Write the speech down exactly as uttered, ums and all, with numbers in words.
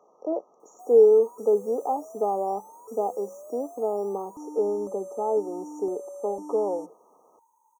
It's still the U S dollar that is still very much in the driving seat for gold.